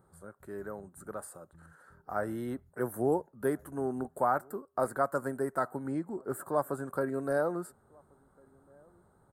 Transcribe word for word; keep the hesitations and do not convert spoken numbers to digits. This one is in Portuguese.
né? Porque ele é um desgraçado. Aí eu vou, deito no, no quarto, as gatas vêm deitar comigo, eu fico lá fazendo carinho nelas.